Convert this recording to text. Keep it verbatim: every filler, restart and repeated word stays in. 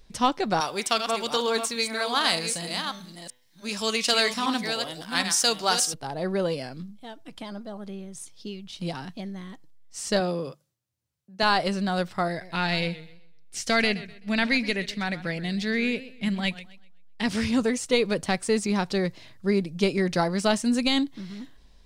talk about. We talk about what the Lord's doing in our lives. And yeah, we hold each other accountable. And I'm so blessed with that. I really am. Yep. Accountability is huge. Yeah. In that. So that is another part. I started, whenever you get a traumatic brain injury in like every other state but Texas, you have to read, get your driver's license again. Mm-hmm.